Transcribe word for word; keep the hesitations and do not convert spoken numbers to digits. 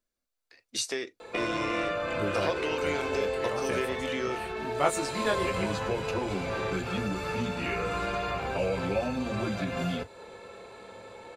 İşte, eee, daha doğru yönde akıl verebiliyor. Was ist wieder nicht? It was foretold that you would be here, our long-awaited meal.